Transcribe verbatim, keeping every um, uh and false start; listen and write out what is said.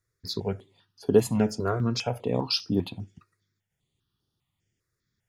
zurück, für dessen Nationalmannschaft er auch spielte.